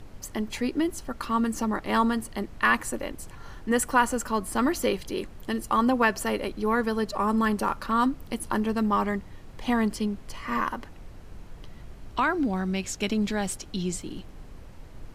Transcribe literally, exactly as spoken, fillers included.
and treatments for common summer ailments and accidents. And this class is called Summer Safety, and it's on the website at your village online dot com. It's under the Modern Parenting tab. Armor makes getting dressed easy.